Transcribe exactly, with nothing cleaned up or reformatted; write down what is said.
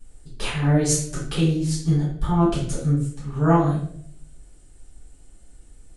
He carries the keys in a pocket on the right.